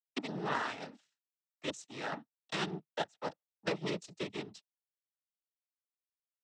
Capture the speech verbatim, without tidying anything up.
lion this year, and that's what we're here to dig into.